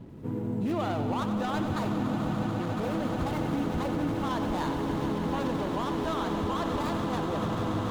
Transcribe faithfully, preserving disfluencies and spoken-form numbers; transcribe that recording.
You are Locked On Titans, your daily Tennessee Titans podcast, part of the Locked On Podcast Network.